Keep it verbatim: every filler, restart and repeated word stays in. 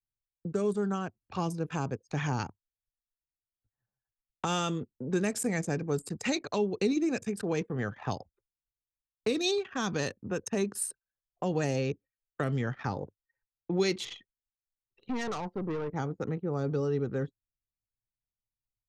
Those are not positive habits to have. Um, the next thing I said was to take aw anything that takes away from your health. Any habit that takes away from your health, which can also be like habits that make you a liability, but there's